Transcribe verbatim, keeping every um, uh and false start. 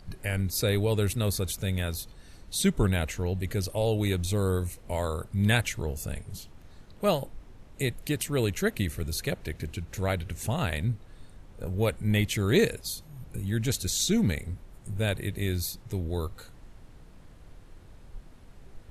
and say, well, there's no such thing as supernatural because all we observe are natural things. Well, it gets really tricky for the skeptic to, to try to define what nature is. You're just assuming that it is the work